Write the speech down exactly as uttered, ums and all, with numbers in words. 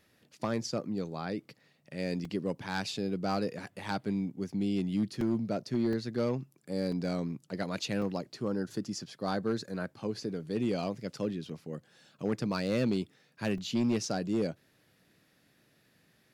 find something you like and you get real passionate about it. It happened with me in YouTube about two years ago, and um, I got my channel to like two hundred fifty subscribers, and I posted a video. I don't think I've told you this before. I went to Miami, had a genius idea.